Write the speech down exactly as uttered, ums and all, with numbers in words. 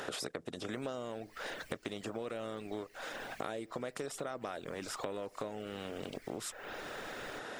Pode fazer caipirinha de limão, caipirinha de morango. Aí como é que eles trabalham? Eles colocam os